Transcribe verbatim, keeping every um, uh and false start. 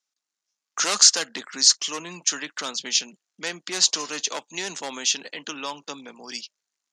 Drugs that decrease clonine genetic transmission may impair storage of new information into long-term memory.